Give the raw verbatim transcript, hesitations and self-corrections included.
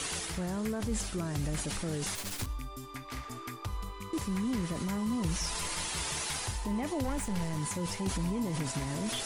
Well, love is blind, I suppose. He knew that now most. There never was a man so taken in at his marriage.